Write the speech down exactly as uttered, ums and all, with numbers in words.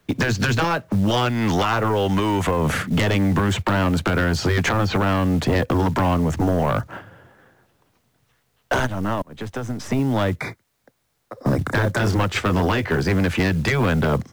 there's there's not one lateral move of getting Bruce Brown is better. So you're trying to surround LeBron with more. I don't know. It just doesn't seem like like that does much for the Lakers, even if you do end up